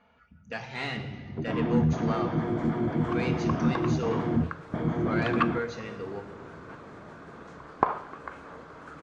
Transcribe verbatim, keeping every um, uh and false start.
The hand that evokes love creates a twin soul for every person in the world.